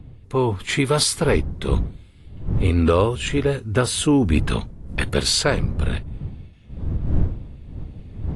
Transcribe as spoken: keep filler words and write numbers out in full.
Poi ci va stretto, indocile da subito e per sempre.